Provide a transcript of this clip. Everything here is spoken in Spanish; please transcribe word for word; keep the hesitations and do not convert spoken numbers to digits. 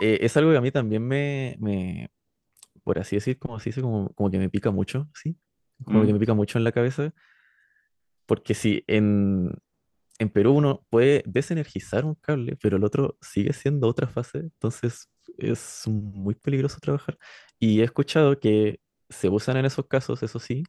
eh, es algo que a mí también me, me, por así decir, como se dice, como, como que me pica mucho, ¿sí? Como que Mm, me pica mucho en la cabeza, porque si en, en Perú uno puede desenergizar un cable, pero el otro sigue siendo otra fase, entonces es muy peligroso trabajar. Y he escuchado que se usan en esos casos, eso sí,